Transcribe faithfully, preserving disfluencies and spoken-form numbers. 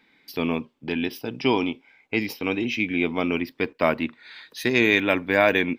Esistono delle stagioni, esistono dei cicli che vanno rispettati. Se l'alveare